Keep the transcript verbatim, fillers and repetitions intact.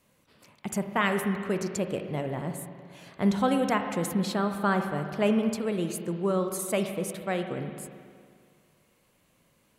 At a thousand quid a ticket, no less. And Hollywood actress Michelle Pfeiffer claiming to release the world's safest fragrance.